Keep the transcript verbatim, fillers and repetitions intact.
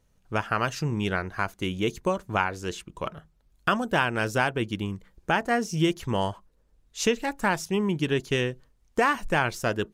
و همشون میرن هفته یک بار ورزش میکنن. اما در نظر بگیرین بعد از یک ماه شرکت تصمیم میگیره که ده درصد